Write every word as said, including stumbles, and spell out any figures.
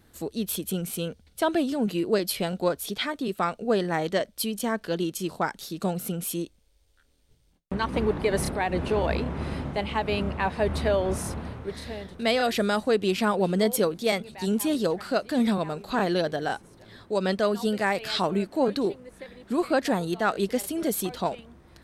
府一起进行，将被用于为全国其他地方未来的居家隔离计划提供信息。Nothing would give us greater joy than having our hotels return to... 没有什么会比让我们的酒店迎接游客更让我们快乐的了。我们都应该考虑过渡，如何转移到一个新的系统。